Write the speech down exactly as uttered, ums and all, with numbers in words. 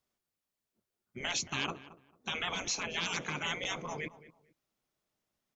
Més tard també va ensenyar a l'Acadèmia Provincial.